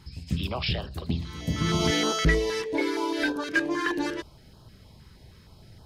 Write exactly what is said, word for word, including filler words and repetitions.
y no ser comido.